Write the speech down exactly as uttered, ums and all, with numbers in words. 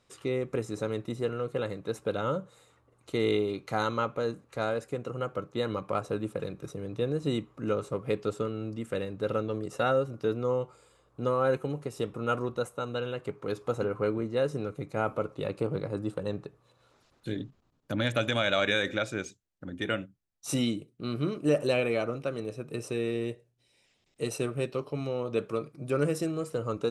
es que precisamente hicieron lo que la gente esperaba, que cada mapa, es- cada vez que entras a una partida, el mapa va a ser diferente, ¿sí me entiendes? Y los objetos son diferentes, randomizados, entonces no, no va a haber como que siempre una ruta estándar en la que puedes pasar el juego y ya, sino que cada partida que juegas es diferente. Sí. También está el tema de la variedad de clases que metieron. Sí, ujú, Le, le agregaron también ese, ese, ese objeto como de pronto, yo no sé si en Monster Hunter